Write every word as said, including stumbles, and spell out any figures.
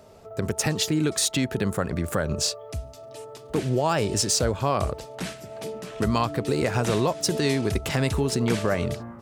then potentially look stupid in front of your friends. But why is it so hard? Remarkably, it has a lot to do with the chemicals in your brain.